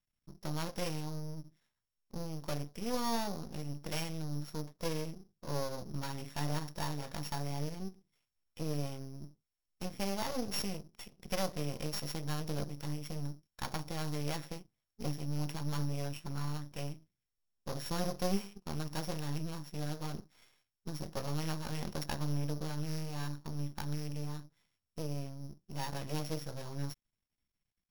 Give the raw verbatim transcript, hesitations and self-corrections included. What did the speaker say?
tomarte un, un colectivo, el tren, un subte o manejar hasta la casa de alguien. Eh, en general, sí, sí, creo que es exactamente lo que estás diciendo. Capaz te vas de viaje y haces muchas más videollamadas que, por suerte, cuando estás en la misma ciudad con, no sé, por lo menos a mí me pasa con mi grupo de amigas, con mi familia. Eh, la realidad es eso, que uno